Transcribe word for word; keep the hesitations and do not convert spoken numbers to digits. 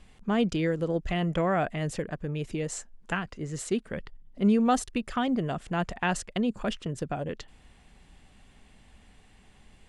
"My dear little Pandora," answered Epimetheus, "that is a secret, and you must be kind enough not to ask any questions about it."